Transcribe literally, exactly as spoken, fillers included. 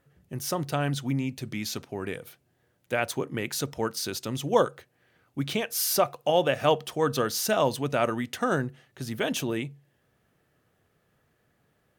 And sometimes we need to be supportive. That's what makes support systems work. We can't suck all the help towards ourselves without a return, because eventually